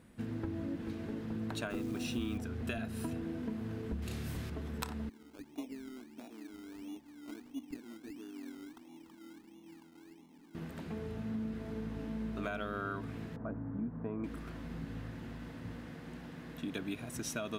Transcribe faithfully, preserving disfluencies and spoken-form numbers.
Giant machines of death. No matter what you think G W has to sell, those